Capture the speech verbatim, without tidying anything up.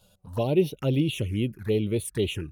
وارث علی شہید railway station